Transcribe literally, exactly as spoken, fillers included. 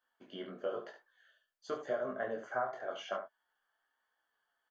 gegeben wird, sofern eine Vaterschaft